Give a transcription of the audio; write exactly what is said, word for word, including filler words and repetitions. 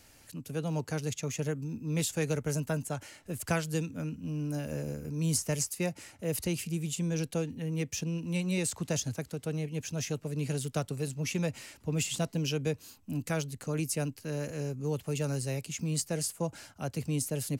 No to wiadomo, każdy chciał się re- mieć swojego reprezentanta w każdym y, ministerstwie. W tej chwili widzimy, że to nie, przy, nie, nie jest skuteczne, tak? To, to nie, nie przynosi odpowiednich rezultatów, więc musimy pomyśleć nad tym, żeby każdy koalicjant y, był odpowiedzialny za jakieś ministerstwo, a tych ministerstw nie